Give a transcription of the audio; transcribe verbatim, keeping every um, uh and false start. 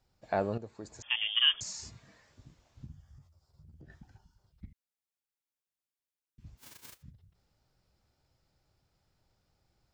¿A dónde fuiste?